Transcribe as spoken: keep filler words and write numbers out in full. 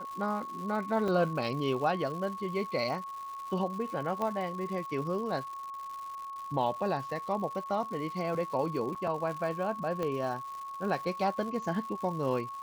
nó nó nó lên mạng nhiều quá dẫn đến cho giới trẻ. Tôi không biết là nó có đang đi theo chiều hướng là một á là sẽ có một cái top này đi theo để cổ vũ cho white virus, bởi vì à, nó là cái cá tính, cái sở thích của con người.